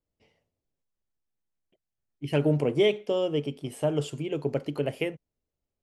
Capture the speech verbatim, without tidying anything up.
Hice algún proyecto de que quizás lo subí, lo compartí con la gente.